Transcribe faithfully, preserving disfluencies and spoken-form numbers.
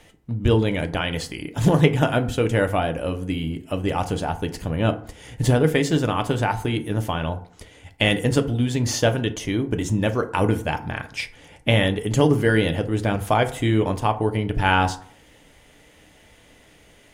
building a dynasty. Like, I'm so terrified of the of the Atos athletes coming up. And so Heather faces an Atos athlete in the final and ends up losing seven to two, but is never out of that match. And until the very end, Heather was down five two on top, working to pass.